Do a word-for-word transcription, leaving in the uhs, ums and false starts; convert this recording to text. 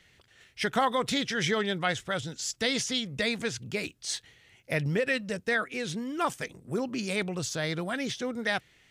Chicago Teachers Union Vice President Stacy Davis Gates admitted that there is nothing we'll be able to say to any student at